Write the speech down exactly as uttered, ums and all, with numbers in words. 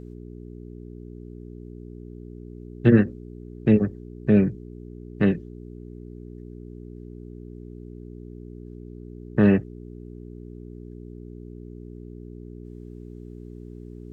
हम्म। हम्म। हम्म। हम्म। हम्म।